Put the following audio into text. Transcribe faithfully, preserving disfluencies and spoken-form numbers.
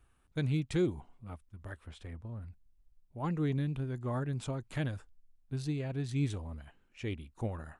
Then he, too, left the breakfast table, and wandering into the garden saw Kenneth busy at his easel in a shady corner.